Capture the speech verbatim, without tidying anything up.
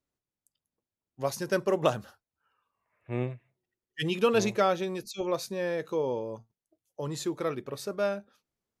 vlastně ten problém. Hmm. Nikdo neříká, hmm. že něco vlastně jako oni si ukradli pro sebe,